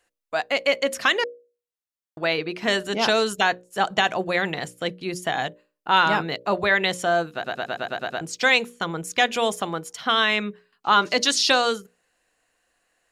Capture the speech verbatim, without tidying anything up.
But it, it's kind of a way because it yeah. shows that that awareness, like you said, um, yeah. awareness of strength, someone's schedule, someone's time. Um, it just shows